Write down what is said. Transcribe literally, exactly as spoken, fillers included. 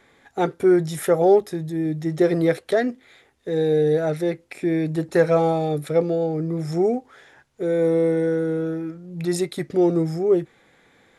un peu différente de- des dernières CAN, euh, avec euh, des terrains vraiment nouveaux, euh, des équipements nouveaux.